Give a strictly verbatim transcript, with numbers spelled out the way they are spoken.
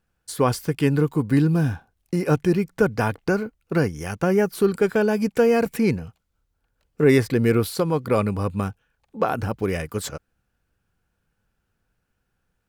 स्वास्थ्य केन्द्रको बिलमा यी अतिरिक्त डाक्टर र यातायात शुल्कका लागि तयार थिइनँ, र यसले मेरो समग्र अनुभवमा बाधा पुऱ्याएको छ।